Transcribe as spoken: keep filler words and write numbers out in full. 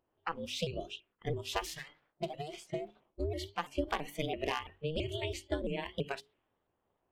abusivos. Al-Musassar debe ser un espacio para celebrar, vivir la historia y